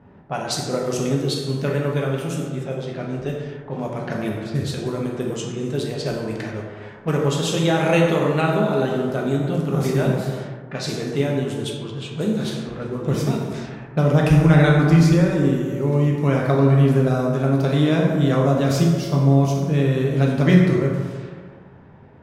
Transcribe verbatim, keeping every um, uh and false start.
para situar a los oyentes en un terreno que ahora mismo se utiliza básicamente como aparcamiento. Seguramente los oyentes ya se han ubicado. Bueno, pues eso ya ha retornado al ayuntamiento en propiedad casi veinte años después de su venta, si no recuerdo pues mal. La verdad que es una gran noticia y hoy pues acabo de venir de la, de la notaría y ahora ya sí somos eh, el ayuntamiento. ¿eh?